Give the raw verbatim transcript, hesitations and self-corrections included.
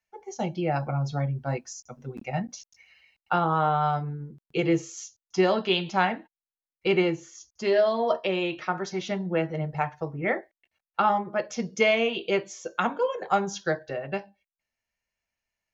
had this idea when I was riding bikes over the weekend. Um, it is still game time. It is still a conversation with an impactful leader. Um, but today it's, I'm going unscripted.